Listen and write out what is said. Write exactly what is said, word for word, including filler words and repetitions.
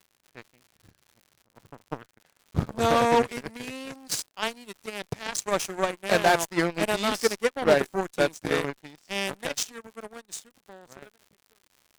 No, it means I need a damn pass rusher right now. And that's the only and piece? And I'm not going to get one right. with the fourteenth pick. And okay. next year we're going to win the Super Bowl, so right. they're going to pick